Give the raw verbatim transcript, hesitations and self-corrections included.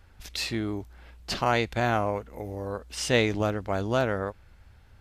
to type out or say letter by letter.